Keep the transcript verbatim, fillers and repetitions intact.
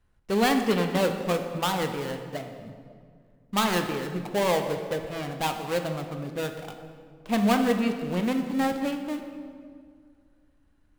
The Lensden note quotes Meyerbeer as saying, Meyerbeer, who quarreled with Chopin about the rhythm of a mazurka, can one reduce women to notation?